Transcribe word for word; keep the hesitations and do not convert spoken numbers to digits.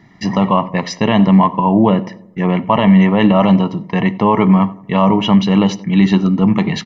Sellise taga peaks terendama ka uued ja veel paremini välja arendatud territooriume ja arusaam sellest, millised on tõmbekeskused.